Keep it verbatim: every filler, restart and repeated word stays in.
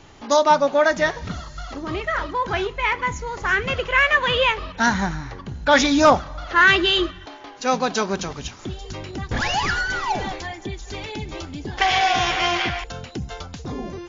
दो भागो कोड़ा चे धोने का वो वहीं पे है, बस वो सामने दिख रहा है ना वही है। हाँ हाँ कौशी यो हाँ यही चौको चौको चौको चौको